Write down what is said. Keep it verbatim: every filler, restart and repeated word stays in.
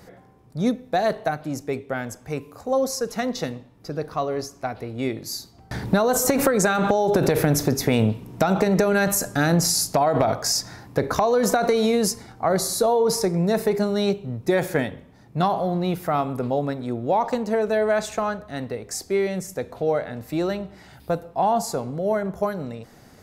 You bet that these big brands pay close attention to the colors that they use. Now let's take, for example, the difference between Dunkin' Donuts and Starbucks. The colors that they use are so significantly different, not only from the moment you walk into their restaurant and the experience, decor, and feeling, but also, more importantly,